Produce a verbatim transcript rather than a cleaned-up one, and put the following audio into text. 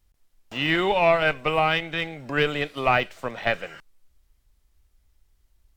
You are a blinding, brilliant light from heaven.